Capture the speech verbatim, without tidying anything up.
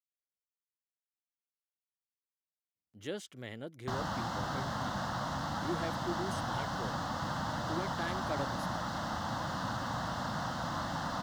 Just मेहनत घेवप important ना. You have two do smart work. तुवें टायम काडप आसता.